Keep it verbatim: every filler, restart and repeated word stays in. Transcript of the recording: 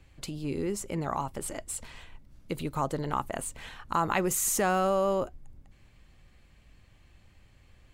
to use in their offices, if you called in an office. Um, I was so